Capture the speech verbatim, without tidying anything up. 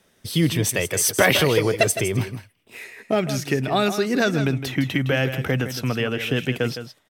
Huge, Huge mistake, mistake, especially, especially with this team. team. I'm just kidding. Honestly, it hasn't been too, too bad compared to some of the other shit because